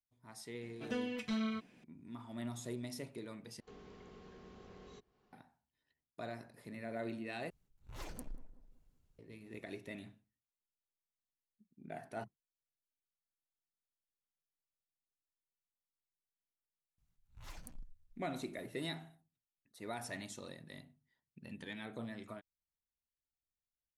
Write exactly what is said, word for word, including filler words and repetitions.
Hace más o menos seis meses que lo empecé para generar habilidades de, de calistenia. Ya está. Bueno, sí, calistenia se basa en eso de, de- de entrenar con el, con